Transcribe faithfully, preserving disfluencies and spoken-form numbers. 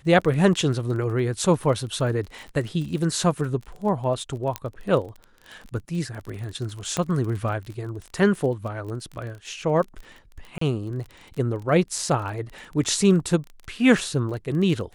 The apprehensions of the notary had so far subsided that he even suffered the poor horse to walk uphill. But these apprehensions were suddenly revived again with tenfold violence by a sharp pain in the right side, which seemed to pierce him like a needle.